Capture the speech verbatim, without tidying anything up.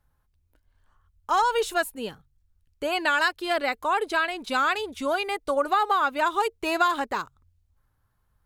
અવિશ્વસનીય! તે નાણાકીય રેકોર્ડ જાણે જાણી જોઈને તોડવામાં આવ્યા હોય તેવા હતા!